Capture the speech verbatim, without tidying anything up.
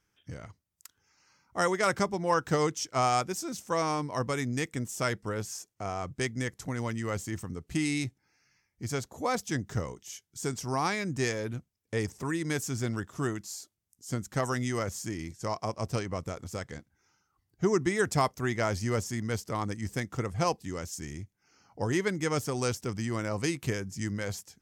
Yeah. All right, we got a couple more, Coach. Uh, this is from our buddy Nick in Cyprus, uh, Big Nick twenty-one U S C from the P. He says, question, Coach. Since Ryan did a three misses in recruits since covering U S C, so I'll, I'll tell you about that in a second, who would be your top three guys U S C missed on that you think could have helped U S C? Or even give us a list of the U N L V kids you missed